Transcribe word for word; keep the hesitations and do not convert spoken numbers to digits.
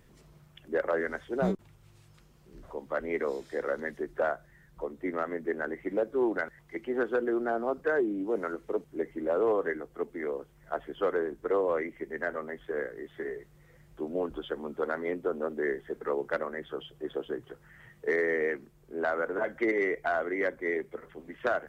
de Radio Nacional, un compañero que realmente está continuamente en la legislatura, que quiso hacerle una nota y bueno, los propios legisladores, los propios asesores del P R O ahí generaron ese, ese tumulto, ese amontonamiento en donde se provocaron esos, esos hechos. Eh, la verdad que habría que profundizar